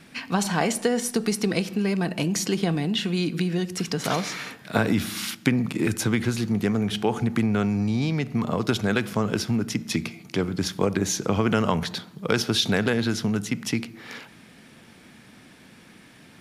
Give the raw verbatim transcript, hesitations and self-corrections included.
Was heißt es, du bist im echten Leben ein ängstlicher Mensch? Wie, wie wirkt sich das aus? Äh, ich bin, jetzt habe ich kürzlich mit jemandem gesprochen, ich bin noch nie mit dem Auto schneller gefahren als hundertsiebzig. Ich glaube, das war das, da habe ich dann Angst. Alles, was schneller ist als hundertsiebzig,